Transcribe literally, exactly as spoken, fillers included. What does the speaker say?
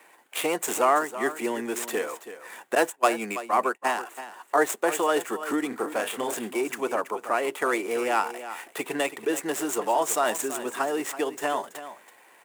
Chances are you're feeling this too. That's why you need Robert Half. Our specialized recruiting professionals engage with our proprietary A I to connect businesses of all sizes with highly skilled talent.